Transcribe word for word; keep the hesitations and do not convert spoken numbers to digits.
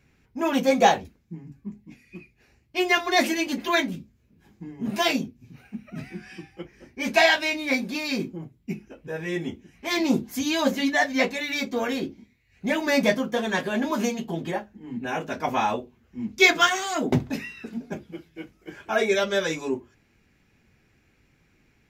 Nuli tendari. Ina muna siringi twenty. Ngai. Ikaya veni yengi. Da veni. Eni, si yo si idadi ya kelele tori. Ni umenja tu tanga na kwa ni mudheni konkira. Na aruta kafau. Que parau. Ara gira me da iguru.